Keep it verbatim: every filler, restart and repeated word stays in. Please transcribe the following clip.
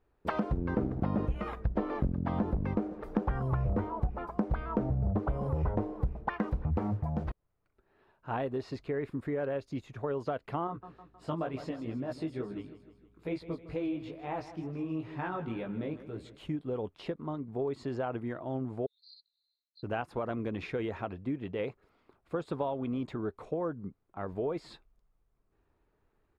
Hi, this is Kerry from free audacity tutorials dot com. Somebody sent me a message over the Facebook page asking me, how do you make those cute little chipmunk voices out of your own voice? So that's what I'm going to show you how to do today. First of all, we need to record our voice.